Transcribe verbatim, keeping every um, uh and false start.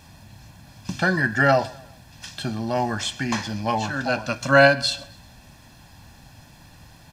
Turn your drill to the lower speeds and lower. Sure that the threads